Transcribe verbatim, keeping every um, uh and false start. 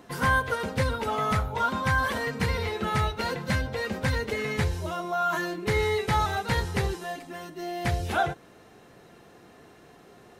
خاطب دوا والله اني ما بدل بك بديل، والله اني ما بدل بك بديل.